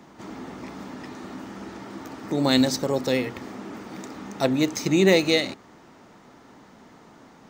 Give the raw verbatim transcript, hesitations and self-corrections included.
To minus करो तो eight. अब ये थ्री रह गया,